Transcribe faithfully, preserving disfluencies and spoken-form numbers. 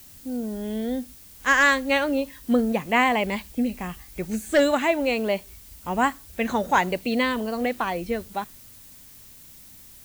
อืมอ่ะงั้นเอางี้มึงอยากได้อะไรไหมที่อเมริกาเดี๋ยวกูซื้อมาให้มึงเองเลยเอาปะเป็นของขวัญเดี๋ยวปีหน้ามึงก็ต้องได้ไปเชื่อกูปะ